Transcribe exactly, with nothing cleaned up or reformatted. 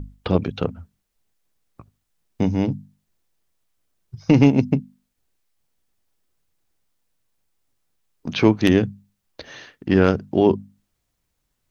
Tabii tabii. Hı hı. Çok iyi. Ya o